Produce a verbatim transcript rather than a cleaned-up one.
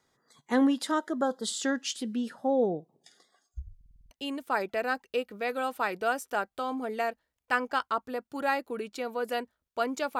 And we talk about the search to be whole. इन फायटरांक एक वेगळो फायदो आसता तो म्हणल्यार तांकां आपले पुराय कुडीचें वजन पंच